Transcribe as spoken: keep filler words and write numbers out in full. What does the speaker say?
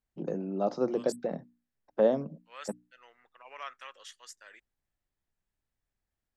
اللقطات اللي خلاص. كانت، فاهم. هو اصلا كانوا هم كانوا عباره عن ثلاث اشخاص تقريبا.